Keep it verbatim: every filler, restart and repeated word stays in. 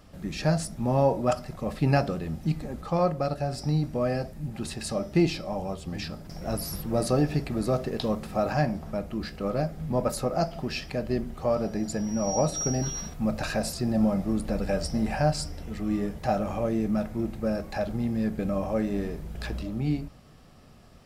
پیش است. ما وقت کافی نداریم. این کار بر غزنی باید دو سه سال پیش آغاز میشد. از وظایفی که وزارت اطلاعات فرهنگ بر دوش داره ما به سرعت کوشش کردیم کار در این زمینه آغاز کنیم. متخصصین ما امروز در غزنی هست روی طرح‌های مربوط به ترمیم بناهای قدیمی.